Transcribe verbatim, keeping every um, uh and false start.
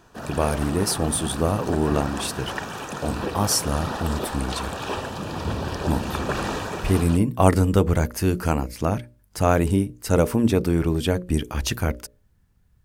itibariyle sonsuzluğa uğurlanmıştır. Onu asla unutmayacak. Not. Peri'nin ardında bıraktığı kanatlar, tarihi tarafımca duyurulacak bir açık art